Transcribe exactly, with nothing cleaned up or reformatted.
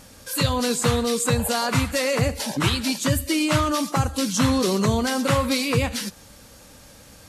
Sono senza di te, mi dicesti io non parto, giuro non andrò via.